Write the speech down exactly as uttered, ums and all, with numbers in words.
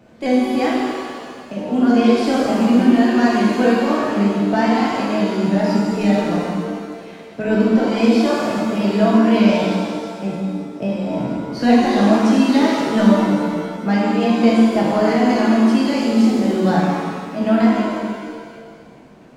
Uno de ellos, el mismo arma de fuego, le dispara en el brazo izquierdo. Producto de ello, el hombre eh, eh, suelta la mochila, los malvivientes se apoderan de la mochila y huyen del lugar. En una